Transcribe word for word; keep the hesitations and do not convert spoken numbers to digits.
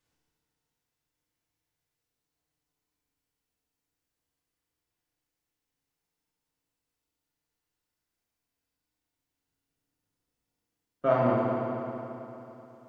فاهمك.